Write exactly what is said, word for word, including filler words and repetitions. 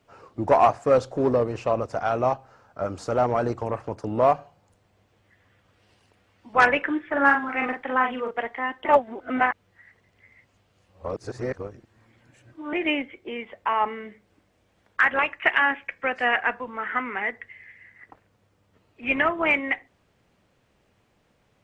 We've got our first caller, inshallah ta'ala. Um, Assalamu alaikum wa rahmatullah. Wa alaikum salam wa rahmatullahi wa barakatuh. What's this here? What it is, is um, I'd like to ask Brother Abu Muhammad, you know when